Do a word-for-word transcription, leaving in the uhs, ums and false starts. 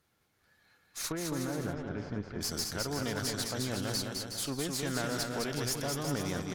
Fue una de las tres empresas carboneras españolas subvencionadas por el Estado mediante